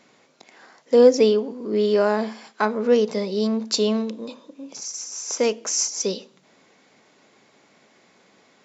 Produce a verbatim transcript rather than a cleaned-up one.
Lucy was buried in gymnastics.